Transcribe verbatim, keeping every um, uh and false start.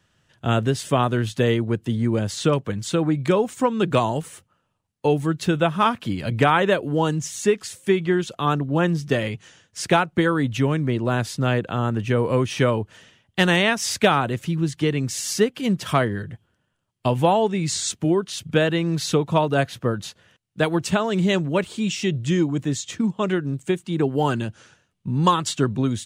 uh, this Father's Day with the U S Open. So we go from the golf over to the hockey. A guy that won six figures on Wednesday. Scott Berry joined me last night on the Joe O Show, and I asked Scott if he was getting sick and tired of all these sports betting so-called experts that were telling him what he should do with his two hundred fifty to one monster Blues